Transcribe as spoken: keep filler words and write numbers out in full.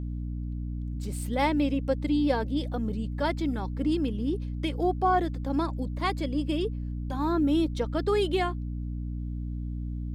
जिसलै मेरी भतरीआ गी अमरीका च नौकरी मिली ते ओह् भारत थमां उत्थै चली गेई तां में चकत होई गेआ।